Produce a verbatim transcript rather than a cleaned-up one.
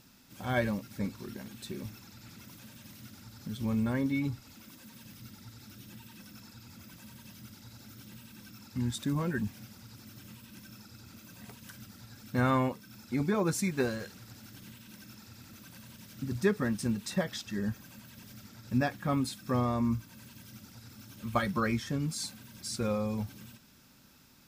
I don't think we're going to. There's one ninety. There's two hundred. Now, you'll be able to see the the difference in the texture, and that comes from vibrations. So